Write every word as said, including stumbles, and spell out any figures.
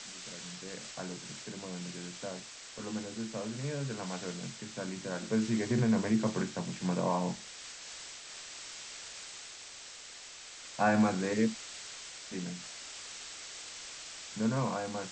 literalmente al otro extremo donde ellos están, por lo menos de Estados Unidos, del Amazonas, que está literal, pues sigue siendo en América, pero está mucho más abajo. Además de, dime, no, no, además